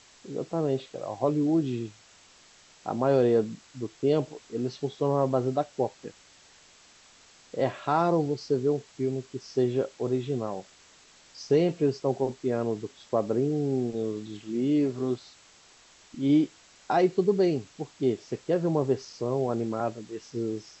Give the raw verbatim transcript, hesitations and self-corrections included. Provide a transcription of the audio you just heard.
Exatamente, cara. Hollywood, a maioria do tempo, eles funcionam na base da cópia. É raro você ver um filme que seja original. Sempre eles estão copiando dos quadrinhos, dos livros. E aí tudo bem. Por quê? Você quer ver uma versão animada desses